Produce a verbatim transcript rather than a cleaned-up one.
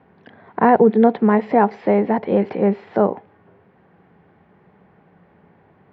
I would not myself say that it is so.